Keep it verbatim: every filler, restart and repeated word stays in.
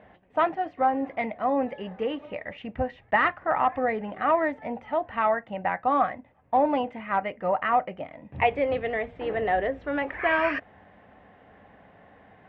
Santos runs and owns a daycare. She pushed back her operating hours until power came back on, only to have it go out again. I didn't even receive a notice from Xcel.